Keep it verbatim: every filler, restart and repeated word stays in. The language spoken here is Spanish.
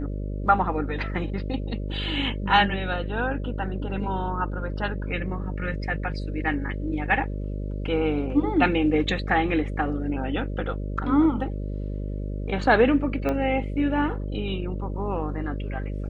vamos a volver a ir a Nueva York, y también queremos aprovechar, queremos aprovechar para subir a Niágara, que mm. también de hecho está en el estado de Nueva York, pero al norte. O sea, ver un poquito de ciudad y un poco de naturaleza.